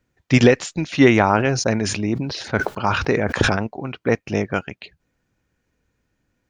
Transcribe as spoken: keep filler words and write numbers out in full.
Die letzten vier Jahre seines Lebens verbrachte er krank und bettlägerig.